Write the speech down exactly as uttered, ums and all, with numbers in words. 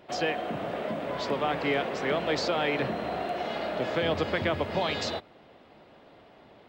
That's it. Slovakia is the only side to fail to pick up a point.